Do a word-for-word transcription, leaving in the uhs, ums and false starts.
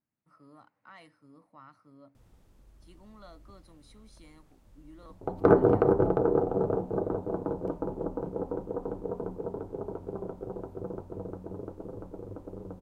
和爱河华河提供了各种休闲娱乐活动的良